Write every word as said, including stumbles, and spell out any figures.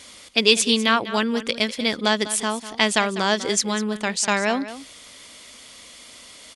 And is he not one with the infinite love itself, as our love is one with our sorrow?